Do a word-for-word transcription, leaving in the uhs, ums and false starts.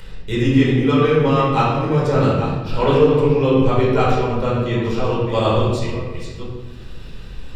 এদিকে মিলনের মা আত্মীমা জানান ষড়যন্ত্রমূলকভাবে তার সন্তানকে দোষারোপ করা হচ্ছে।